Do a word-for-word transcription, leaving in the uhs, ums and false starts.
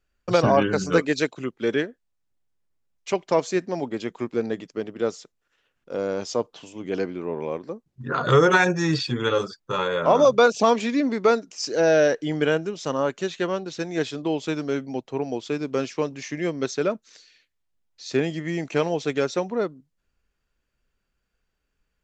Hemen arkasında Seviyeli. gece kulüpleri. Çok tavsiye etmem o gece kulüplerine gitmeni. Biraz e, hesap tuzlu gelebilir oralarda. Ya öğrenci işi birazcık daha ya. Ama ben sana bir şey diyeyim mi? Ben e, imrendim sana. Keşke ben de senin yaşında olsaydım, öyle bir motorum olsaydı. Ben şu an düşünüyorum mesela. Senin gibi bir imkanım olsa gelsem buraya